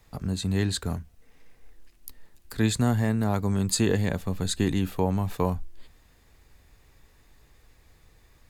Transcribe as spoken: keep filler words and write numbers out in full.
med sin elsker. Krishna han argumenterer her for forskellige former for